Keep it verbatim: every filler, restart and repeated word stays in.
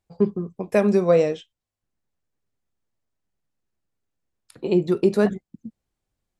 en termes de voyage. Et, do- et toi, du-